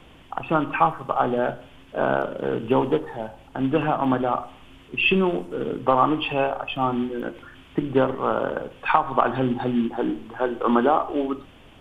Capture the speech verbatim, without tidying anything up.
عشان تحافظ على جودتها؟ عندها عملاء، شنو برامجها عشان تقدر تحافظ على هال هال هالعملاء